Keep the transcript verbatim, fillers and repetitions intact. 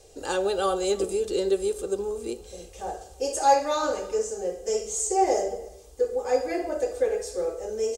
I went on the interview to interview for the movie. And cut. It's ironic, isn't it? They said, that I read what the critics wrote, and they